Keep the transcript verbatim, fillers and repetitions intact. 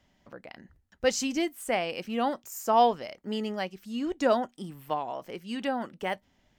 over again. But she did say if you don't solve it, meaning like if you don't evolve, if you don't get